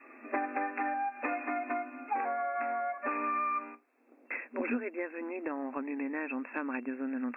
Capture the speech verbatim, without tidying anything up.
Bonjour et bienvenue dans Remue Ménage en Femme Radio Zone